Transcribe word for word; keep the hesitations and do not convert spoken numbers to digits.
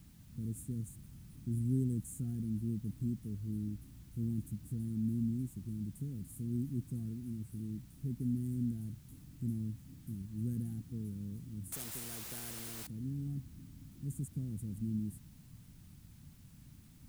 but it's just this really exciting group of people who who want to play new music in Detroit. So we, we thought, you know, should we pick a name that, you know, you know Red Apple or, or something like that, and I was like, you know what, let's just call ourselves New Music.